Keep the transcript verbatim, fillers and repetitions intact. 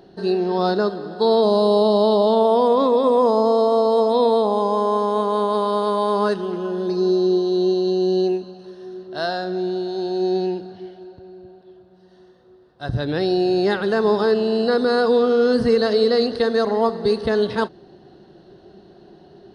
ولا الضالين آمين. أفمن يعلم أنما أنزل إليك من ربك الحق